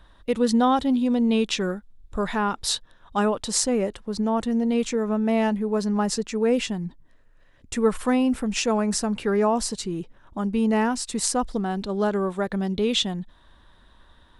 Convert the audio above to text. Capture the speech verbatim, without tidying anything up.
It was not in human nature, perhaps, I ought to say it, was not in the nature of a man who was in my situation, to refrain from showing some curiosity on being asked to supplement a letter of recommendation.